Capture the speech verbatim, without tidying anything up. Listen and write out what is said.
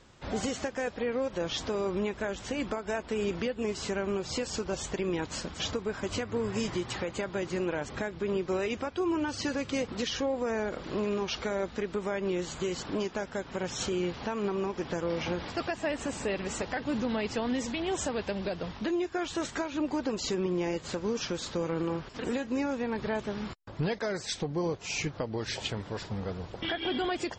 Здесь такая природа, что, мне кажется, и богатые, и бедные все равно все сюда стремятся, чтобы хотя бы увидеть, хотя бы один раз, как бы ни было. И потом у нас все-таки дешевое немножко пребывание здесь, не так, как в России. Там намного дороже. Что касается сервиса, как вы думаете, он изменился в этом году? Да, мне кажется, с каждым годом все меняется в лучшую сторону. Людмила Виноградова. Мне кажется, что было чуть-чуть побольше, чем в прошлом году. Как вы думаете,